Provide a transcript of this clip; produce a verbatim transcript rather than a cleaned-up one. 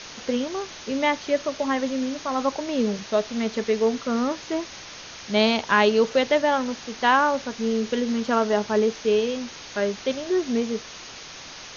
prima, e minha tia ficou com raiva de mim e falava comigo. Só que minha tia pegou um câncer, né? Aí eu fui até ver ela no hospital, só que infelizmente ela veio a falecer. Faz tem nem dois meses